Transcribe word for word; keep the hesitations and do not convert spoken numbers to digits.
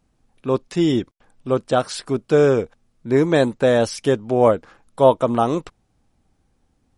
รถทีบรถจักรสกูตเตอร์หรือแม้นแต่สเก็ตบอร์ดก็กําลัง